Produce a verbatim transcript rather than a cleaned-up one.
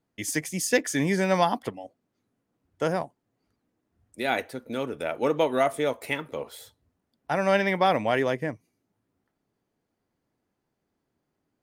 He's sixty-six and he's in an optimal. The hell? Yeah, I took note of that. What about Rafael Campos? I don't know anything about him. Why do you like him?